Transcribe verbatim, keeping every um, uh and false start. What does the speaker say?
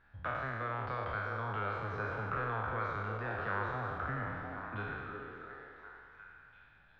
Patrick Valentin, président de l'association Plein Emploi Solidaire, qui recense plus de